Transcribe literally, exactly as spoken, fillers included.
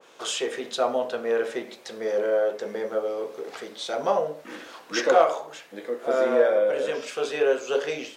Você fez a mão também era feito também era também feito à mão. Os carros, uh, por exemplo, fazer os arreios